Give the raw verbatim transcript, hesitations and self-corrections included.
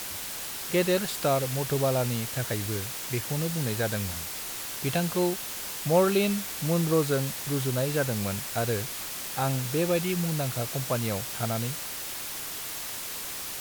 गेदेर स्टार मधुबालानि थाखायबो बेखौनो बुंनाय जादोंमोन। बिथांखौ मर्लिन मुनरोजों रुजुनाय जादोंमोन आरो आं बेबायदि मुंदांखा कम्पानियाव थानानै